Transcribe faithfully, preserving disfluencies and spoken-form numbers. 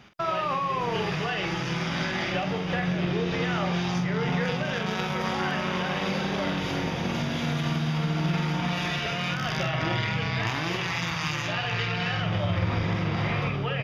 Double check and rule me out. Here is your limit. Number five. Nine four. We'll be the next. Gotta get an animal.